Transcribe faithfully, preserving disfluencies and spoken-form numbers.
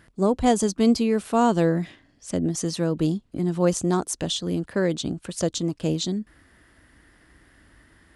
"Lopez has been to your father," said Missus Roby, in a voice not specially encouraging for such an occasion.